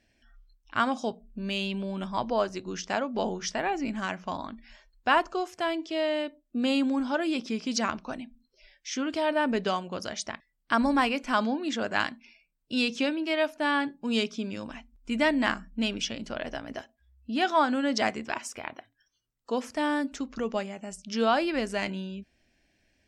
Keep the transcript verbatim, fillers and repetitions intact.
اما خب میمون‌ها بازیگوشتر و باهوشتر از این حرفان. بعد گفتن که میمون‌ها رو یکی یکی جمع کنیم. شروع کردن به دام گذاشتن. اما مگه تموم می‌شدن؟ این یکی رو می‌گرفتن، اون یکی میومد. دیدن نه، نمیشه اینطور ادامه داد. یه قانون جدید وضع کردن. گفتن توپ رو باید از جایی بزنید